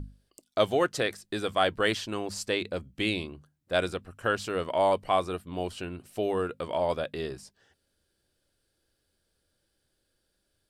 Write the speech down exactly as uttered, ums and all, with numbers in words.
A vortex is a vibrational state of being that is a precursor of all positive motion forward of all that is.